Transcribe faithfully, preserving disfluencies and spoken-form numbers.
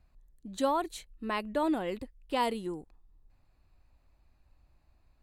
George McDonald Carew